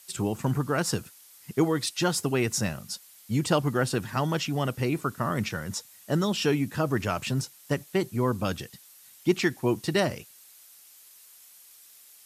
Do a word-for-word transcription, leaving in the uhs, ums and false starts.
tool from Progressive. It works just the way it sounds. You tell Progressive how much you want to pay for car insurance, and they'll show you coverage options that fit your budget. Get your quote today.